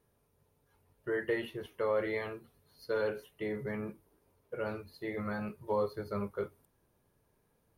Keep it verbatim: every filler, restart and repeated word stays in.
British historian Sir Stephen Runciman was his uncle.